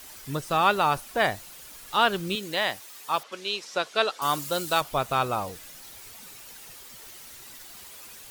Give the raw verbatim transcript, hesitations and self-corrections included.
मसाल आस्तै, हर म्हीनै अपनी सकल आमदन दा पता लाओ।